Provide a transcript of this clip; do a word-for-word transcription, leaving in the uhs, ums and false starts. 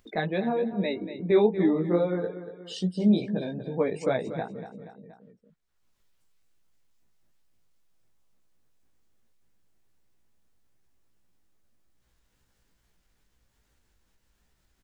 感觉他每溜比如说十几米可能就会摔一下那种。